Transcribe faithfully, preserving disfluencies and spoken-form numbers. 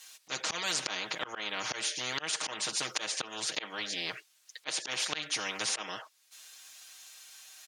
The Commerzbank Arena hosts numerous concerts and festivals every year, especially during the summer.